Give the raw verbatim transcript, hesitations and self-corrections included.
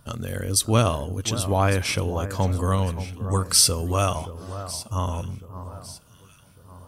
on there as well, which is why a show like Homegrown works so well. Um,